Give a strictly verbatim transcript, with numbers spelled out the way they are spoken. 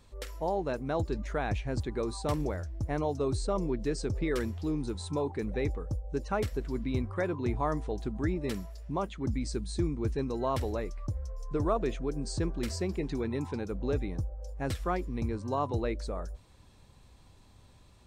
All that melted trash has to go somewhere, and although some would disappear in plumes of smoke and vapor, the type that would be incredibly harmful to breathe in, much would be subsumed within the lava lake. The rubbish wouldn't simply sink into an infinite oblivion. As frightening as lava lakes are,